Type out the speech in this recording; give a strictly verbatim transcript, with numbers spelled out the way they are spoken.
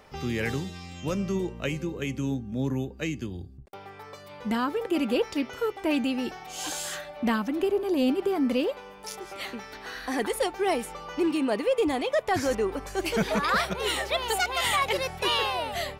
ಎರಡು ಒಂದು ಐದು ಐದು ಮೂರು ಐದು. ದಾವಣಗೆರೆಗೆ ಟ್ರಿಪ್ ಹೋಗ್ತಾ ಇದ್ದೀವಿ. ದಾವಣಗೆರೆನಲ್ಲಿ ಏನಿದೆ ಅಂದ್ರೆ ಅದು ಸರ್ಪ್ರೈಸ್. ನಿಮ್ಗೆ ಮದುವೆ ದಿನಾನೇ ಗೊತ್ತಾಗೋದು.